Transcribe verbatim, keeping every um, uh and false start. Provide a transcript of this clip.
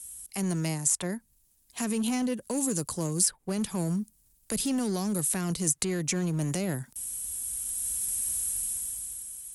And the master, having handed over the clothes, went home, but he no longer found his dear journeyman there.